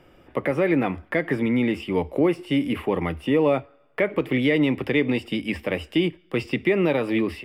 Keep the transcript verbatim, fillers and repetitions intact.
показали нам, как изменились его кости и форма тела, как под влиянием потребностей и страстей постепенно развился